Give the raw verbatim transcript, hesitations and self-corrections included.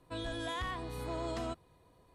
alive for